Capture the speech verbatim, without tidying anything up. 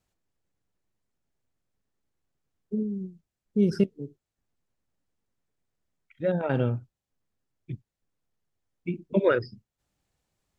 Mm. Sí, sí, claro. ¿Y cómo es?